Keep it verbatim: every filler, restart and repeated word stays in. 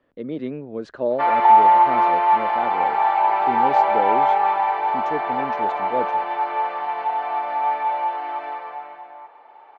A meeting was called at the Dover Castle near Faverolles to enlist those who took an interest in bloodshed.